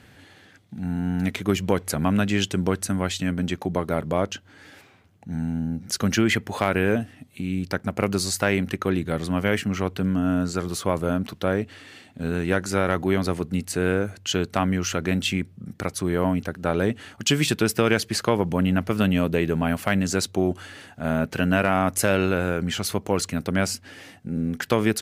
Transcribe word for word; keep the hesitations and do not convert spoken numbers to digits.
jakiegoś bodźca. Mam nadzieję, że tym bodźcem właśnie będzie Kuba Garbacz. Skończyły się puchary i tak naprawdę zostaje im tylko liga. Rozmawialiśmy już o tym z Radosławem tutaj, jak zareagują zawodnicy, czy tam już agenci pracują i tak dalej. Oczywiście to jest teoria spiskowa, bo oni na pewno nie odejdą. Mają fajny zespół, e, trenera, cel, e, Mistrzostwo Polski. Natomiast m, kto wie, co